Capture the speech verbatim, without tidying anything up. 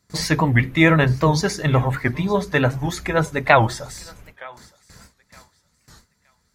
se convirtieron entonces en los objetivos de las búsquedas de causas.